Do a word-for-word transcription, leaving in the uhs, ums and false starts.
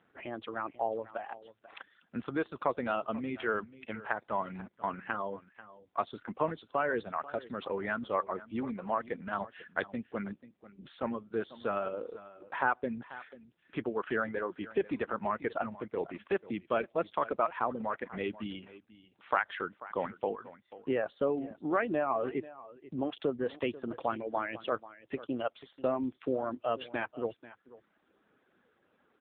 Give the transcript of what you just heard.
hands around all of that. And so this is causing a, a major impact on, on how us as component suppliers and our customers, O E Ms, are, are viewing the market. Now, I think when some of this uh, happened, people were fearing there would be fifty different markets. I don't think there will be fifty, but let's talk about how the market may be fractured going forward. Yeah, so right now, it, most of the states in the Climate Alliance are picking up some form of SnapDrill